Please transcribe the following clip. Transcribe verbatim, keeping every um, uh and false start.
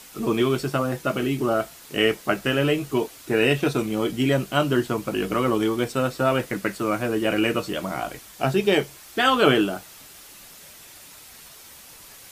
Lo único que se sabe de esta película es parte del elenco, que de hecho se unió Gillian Anderson, pero yo creo que lo único que se sabe es que el personaje de Jared Leto se llama Ares. Así que tengo que verla.